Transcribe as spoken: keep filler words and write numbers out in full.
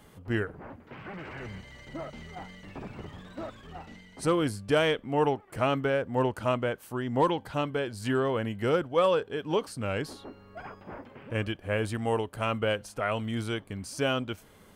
beer. So is Diet Mortal Kombat, Mortal Kombat free? Mortal Kombat Zero any good? Well, it, it looks nice. And it has your Mortal Kombat style music and sound effects.